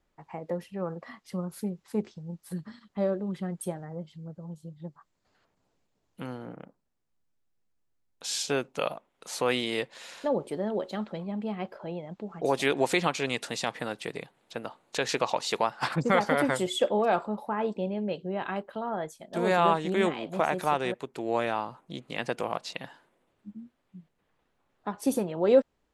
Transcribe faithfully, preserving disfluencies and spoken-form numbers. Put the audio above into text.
打开都是这种什么废废瓶子，还有路上捡来的什么东西，是吧？嗯，是的，所以那我觉得我这样囤相片还可以呢，不花钱。我觉得我非常支持你囤相片的决定，真的，这是个好习惯。对吧？他就只是偶尔会花一点点每个月 iCloud 的钱，那我觉得对呀，一个月五比买那块 些其 iCloud 也他的。不多呀，一年才多少钱？好，谢谢你，我又